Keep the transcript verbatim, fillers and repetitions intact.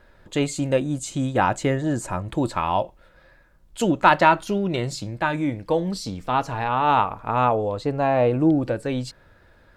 最新的一期牙签日常吐槽，祝大家猪年行大运，恭喜发财啊！啊，我现在录的这一期